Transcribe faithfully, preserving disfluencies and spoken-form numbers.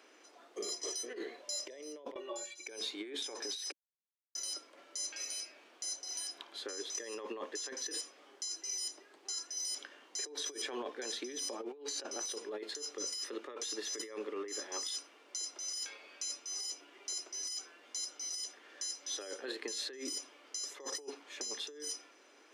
Gain knob I'm not actually going to use, so I can skip. So it's gain knob not detected. Kill switch I'm not going to use, but I will set that up later, but for the purpose of this video I'm going to leave it out. So as you can see, throttle, channel two,